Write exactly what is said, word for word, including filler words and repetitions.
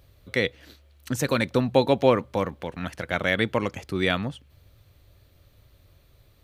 que se conecta un poco por, por, por nuestra carrera y por lo que estudiamos.